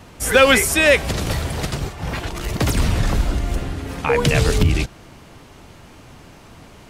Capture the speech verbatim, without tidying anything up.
That was sick! I'm never eating.